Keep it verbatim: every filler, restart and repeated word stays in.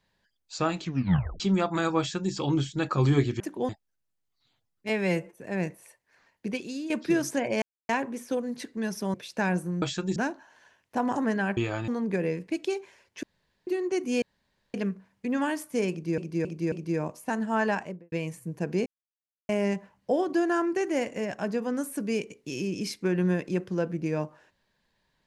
Sanki kim yapmaya başladıysa onun üstüne kalıyor gibi. Artık o Evet, evet. Bir de iyi Kim yapıyorsa eğer bir sorun çıkmıyorsa o iş başladıysa tarzında tamamen artık yani. onun görevi. Peki çocukluğunda diyelim üniversiteye gidiyor, gidiyor, gidiyor, gidiyor. Sen hala ebeveynsin tabii. Ee, o dönemde de e, acaba nasıl bir i- iş bölümü yapılabiliyor?